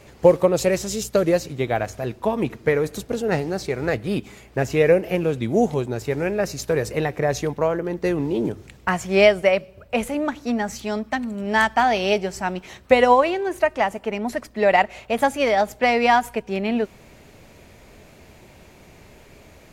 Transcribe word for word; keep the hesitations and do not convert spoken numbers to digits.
por conocer esas historias y llegar hasta el cómic, pero estos personajes nacieron allí, nacieron en los dibujos, nacieron en las historias, en la creación probablemente de un niño. Así es, de esa imaginación tan innata de ellos, Sammy. Pero hoy en nuestra clase queremos explorar esas ideas previas que tienen los